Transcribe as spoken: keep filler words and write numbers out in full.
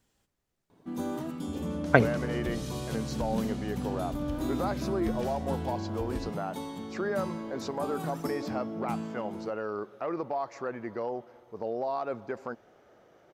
はい。Laminating and installing a vehicle wrap. There's actually a lot more possibilities than that. three M and some other companies have wrap films that are out of the box ready to go with a lot of different